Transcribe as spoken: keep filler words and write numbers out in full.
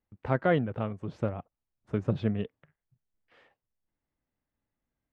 高いんだ、多分そしたら。そういう刺身。